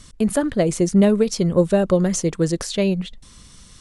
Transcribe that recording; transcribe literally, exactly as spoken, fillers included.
In some places, no written or verbal message was exchanged.